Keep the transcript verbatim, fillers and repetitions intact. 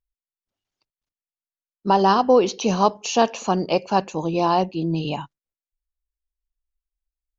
Malabo ist die Hauptstadt von Äquatorialguinea.